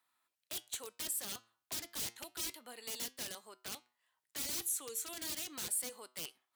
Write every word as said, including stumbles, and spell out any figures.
एक छोटंसं पण काठोकाठ भरलेलं तळं होतं. तळ्यात सुळसुळणारे मासे होते.